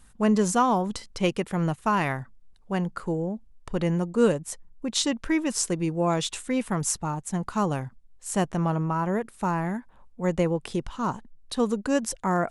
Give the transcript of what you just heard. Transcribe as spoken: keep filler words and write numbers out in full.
When dissolved, take it from the fire. When cool, put in the goods, which should previously be washed free from spots and color. Set them on a moderate fire where they will keep hot till the goods are